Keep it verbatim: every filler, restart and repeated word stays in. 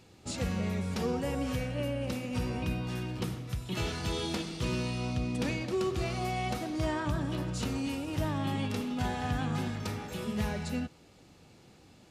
sulle mie, tui buchete mia ci irai mai,